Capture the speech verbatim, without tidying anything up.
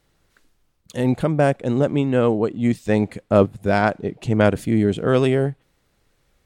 And come back and let me know what you think of that. It came out a few years earlier.